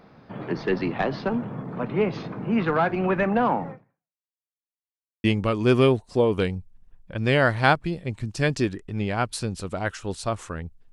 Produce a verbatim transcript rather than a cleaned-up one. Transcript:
And says he has some? But yes, he's arriving with them now. Being but little clothing, and they are happy and contented in the absence of actual suffering.